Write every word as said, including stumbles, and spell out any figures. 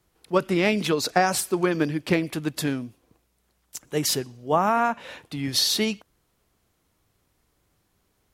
what the angels asked the women who came to the tomb. They said, "Why do you seek